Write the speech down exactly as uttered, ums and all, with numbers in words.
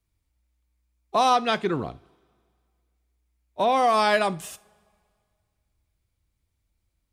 Oh, I'm not going to run. All right, I'm